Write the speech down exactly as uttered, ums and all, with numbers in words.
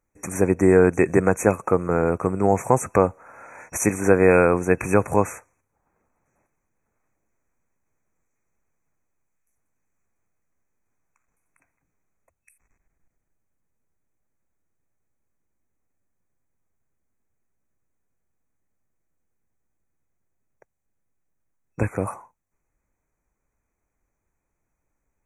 Vous avez des, euh, des, des matières comme, euh, comme nous en France ou pas? Style, vous avez, euh, vous avez plusieurs profs. D'accord.